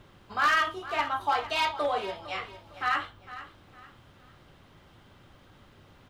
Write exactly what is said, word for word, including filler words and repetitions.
มากที่แกมาคอยแก้ตัวอยู่อย่างเงี้ยฮะ